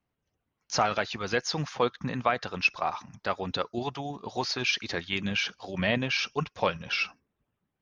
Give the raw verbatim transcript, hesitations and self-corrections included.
Zahlreiche Übersetzungen folgten in weiteren Sprachen, darunter Urdu, Russisch, Italienisch, Rumänisch und Polnisch.